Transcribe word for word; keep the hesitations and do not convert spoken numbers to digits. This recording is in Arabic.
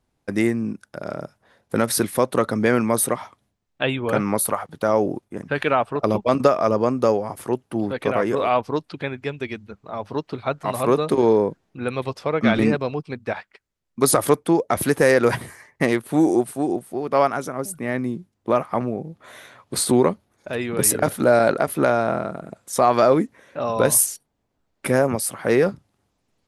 بعدين آه، في نفس الفترة كان بيعمل مسرح. كان ايوه. المسرح بتاعه يعني فاكر عفروتو. ألاباندا ألاباندا وعفروتو فاكر عفرو... وطريقة. عفروتو كانت جامده جدا، عفروتو لحد النهارده عفروتو لما بتفرج عليها من بموت من الضحك. بص، عفروتو قفلتها هي الواحد فوق وفوق وفوق طبعا، حسن حسني يعني الله يرحمه والصورة. ايوه بس ايوه. القفلة القفلة صعبة قوي. اه. بس كمسرحية